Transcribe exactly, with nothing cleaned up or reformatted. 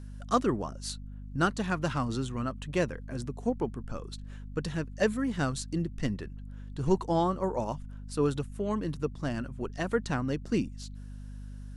Other was, not to have the houses run up together, as the corporal proposed, but to have every house independent, to hook on or off so as to form into the plan of whatever town they pleased.